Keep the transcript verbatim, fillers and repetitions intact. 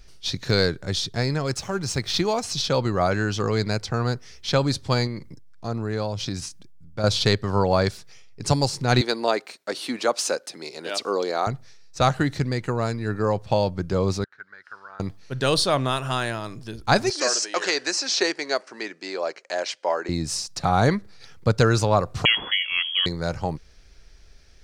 She could. I, I, you know, it's hard to say. She lost to Shelby Rogers early in that tournament. Shelby's playing unreal. She's best shape of her life. It's almost not even like a huge upset to me, and yeah. it's early on. Zachary could make a run. Your girl, Paula Badoza, could make a run. Badoza, I'm not high on. The, I think the start this, of the year. Okay, this is shaping up for me to be like Ash Barty's time, but there is a lot of pressure that home.